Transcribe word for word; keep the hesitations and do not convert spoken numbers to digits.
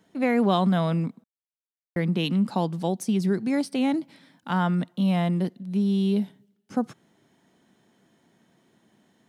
very well known here in Dayton called Voltzi's Root Beer Stand. Um, and the proprietor